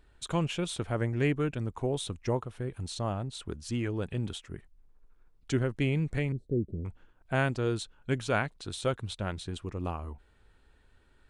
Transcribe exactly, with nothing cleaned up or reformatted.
was conscious of having laboured in the course of geography and science with zeal and industry, to have been painstaking and as exact as circumstances would allow.